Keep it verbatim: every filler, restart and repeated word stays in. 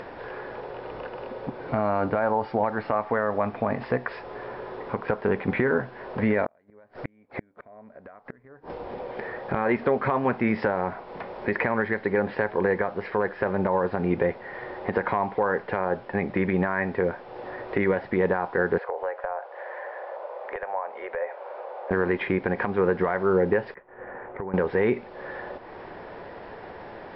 Uh, Dialos Logger software one point six hooks up to the computer via U S B to COM adapter here. Uh, these don't come with these uh, these counters. You have to get them separately. I got this for like seven dollars on eBay. It's a COM port, uh, I think D B nine to to U S B adapter. Just goes like that. Get them on eBay. They're really cheap, and it comes with a driver or a disc for Windows eight.